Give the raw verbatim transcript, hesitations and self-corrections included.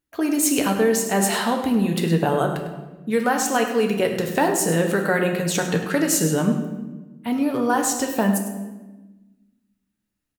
likely to see others as helping you to develop. You're less likely to get defensive regarding constructive criticism, and you're less defensive